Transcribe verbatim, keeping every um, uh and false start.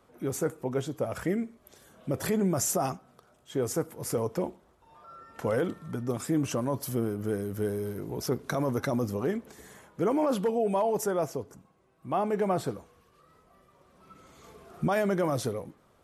יוסף פוגש את האחים, מתחיל מסע שיוסף עושה אותו, פועל בדרכים שונות והוא עושה כמה וכמה דברים, ולא ממש ברור מה הוא רוצה לעשות, מה המגמה שלו. מהי המגמה שלו?